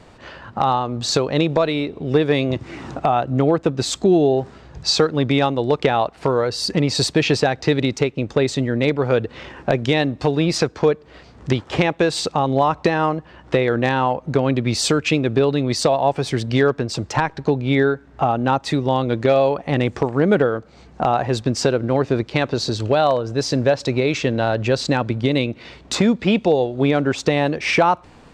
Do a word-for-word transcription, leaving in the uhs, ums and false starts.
Um, so anybody living uh, north of the school, certainly be on the lookout for a, any suspicious activity taking place in your neighborhood. Again, police have put the campus on lockdown. They are now going to be searching the building. We saw officers gear up in some tactical gear uh, not too long ago, and a perimeter uh, has been set up north of the campus as well, as this investigation uh, just now beginning. Two people, we understand, shot